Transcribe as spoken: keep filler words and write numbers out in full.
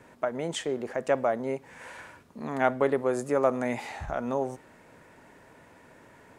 поменьше, или хотя бы они были бы сделаны, ну,